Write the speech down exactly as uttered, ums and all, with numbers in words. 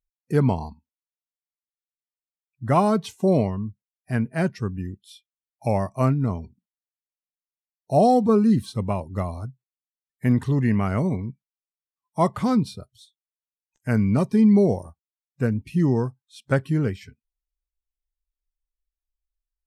Imam. God's form and attributes are unknown. All beliefs about God, including my own, are concepts and nothing more than pure speculation.